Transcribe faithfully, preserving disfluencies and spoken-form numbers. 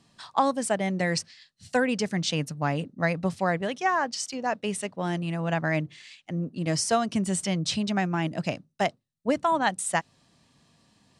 all of a sudden there's thirty different shades of white, right? Before I'd be like, yeah, just do that basic one, you know, whatever. And, and, you know, so inconsistent, changing my mind. Okay. But with all that said,